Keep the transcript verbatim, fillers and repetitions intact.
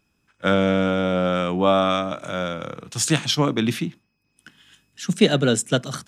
أه وتصليح الشوائب اللي فيه. شو في أبرز ثلاث أخطاء